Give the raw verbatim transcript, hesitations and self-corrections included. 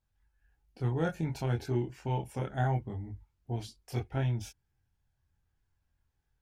The working title for the album was "The Pains".